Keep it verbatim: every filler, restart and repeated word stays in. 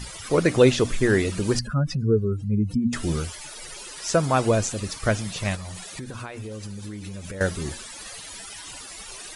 Before the glacial period, the Wisconsin River made a detour some mile west of its present channel through the high hills in the region of Baraboo.